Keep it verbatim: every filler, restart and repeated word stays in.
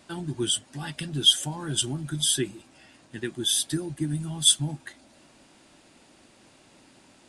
The ground was blackened as far as one could see, and it was still giving off smoke.